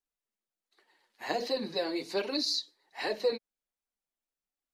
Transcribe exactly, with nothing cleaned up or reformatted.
Ha-t-an da iferres, ha-t-an